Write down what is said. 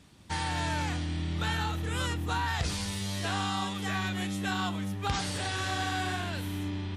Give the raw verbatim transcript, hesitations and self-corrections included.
Metal through the flame, no damage, no exposure.